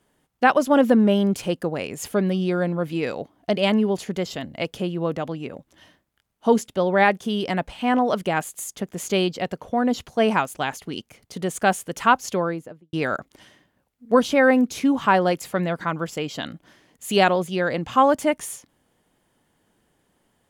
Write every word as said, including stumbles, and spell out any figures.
That was one of the main takeaways from the Year in Review, an annual tradition at K U O W. Host Bill Radke and a panel of guests took the stage at the Cornish Playhouse last week to discuss the top stories of the year. We're sharing two highlights from their conversation: Seattle's year in politics